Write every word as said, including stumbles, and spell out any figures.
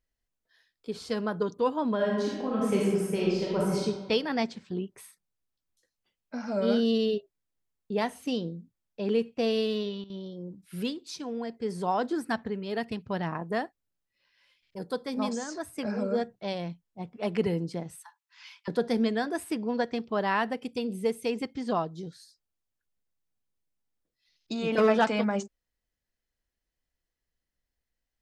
que chama Doutor Romântico. Não sei se você chegou a assistir, tem na Netflix. Aham. E, e assim, ele tem vinte e um episódios na primeira temporada. Eu tô terminando Nossa. a Aham. segunda. É, é, é grande essa. Eu tô terminando a segunda temporada, que tem dezesseis episódios. E ele Então eu vai já ter tô. mais